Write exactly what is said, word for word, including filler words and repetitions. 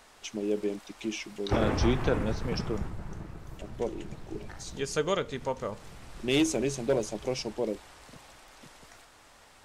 Ćemo jebem ti kišu bolje. Ne, cheater, ne smiješ tu. A boli me kurac. Jesi se gore ti popeo? Nisam, nisam, dole sam prošao pored.